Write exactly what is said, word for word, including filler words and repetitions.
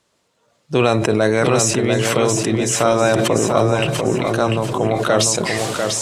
Durante la Guerra Civil fue utilizada por el bando republicano como cárcel.